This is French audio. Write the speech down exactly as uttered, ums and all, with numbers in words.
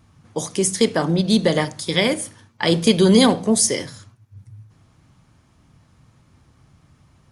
orchestré par Mili Balakirev, a été donné en concert.